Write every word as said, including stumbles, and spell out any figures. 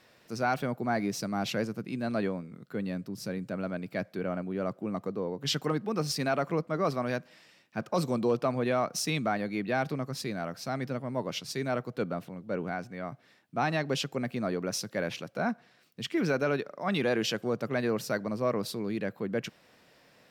Az árfolyam akkor már egészen más helyzet, tehát innen nagyon könnyen tud szerintem lemenni kettőre, hanem úgy alakulnak a dolgok. És akkor amit mondasz a szénárakról, ott meg az van, hogy hát, hát azt gondoltam, hogy a szénbányagépgyártónak a szénárak számítanak, mert magas a szénár, akkor többen fognak beruházni a bányákba, és akkor neki nagyobb lesz a kereslete. És képzeld el, hogy annyira erősek voltak Lengyelországban az arról szóló hírek, hogy becsuk